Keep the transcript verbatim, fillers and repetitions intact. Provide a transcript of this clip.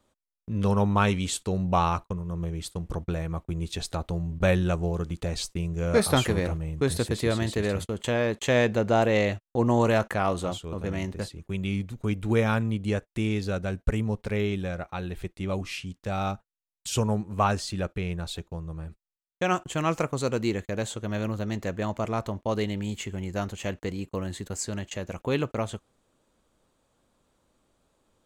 non ho mai visto un bug, non ho mai visto un problema, quindi c'è stato un bel lavoro di testing. Questo è anche vero, questo sì, effettivamente sì, sì, è vero, sì, sì. C'è, c'è da dare onore a causa, ovviamente. Sì. Quindi quei due anni di attesa dal primo trailer all'effettiva uscita sono valsi la pena, secondo me. C'è, una, c'è un'altra cosa da dire, che adesso che mi è venuta in mente, abbiamo parlato un po' dei nemici, che ogni tanto c'è il pericolo in situazione, eccetera. Quello però, se...